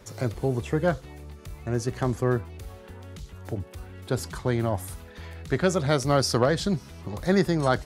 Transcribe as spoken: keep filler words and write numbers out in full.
and pull the trigger, and as you come through, boom, just clean off. Because it has no serration or anything like